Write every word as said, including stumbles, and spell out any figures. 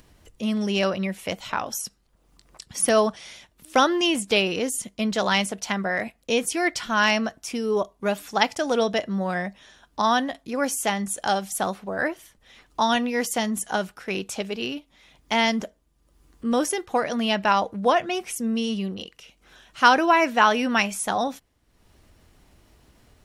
in Leo in your fifth house. So from these days in July and September, it's your time to reflect a little bit more on your sense of self-worth, on your sense of creativity, and most importantly about what makes me unique. How do I value myself?